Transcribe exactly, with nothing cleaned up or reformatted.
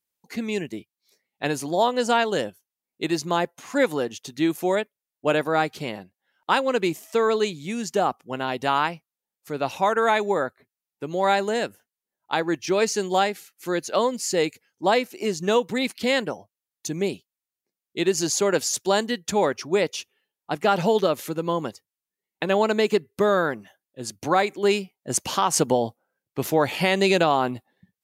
community. And as long as I live, it is my privilege to do for it whatever I can. I want to be thoroughly used up when I die, for the harder I work, the more I live. I rejoice in life for its own sake. Life is no brief candle to me. It is a sort of splendid torch which I've got hold of for the moment, and I want to make it burn as brightly as possible before handing it on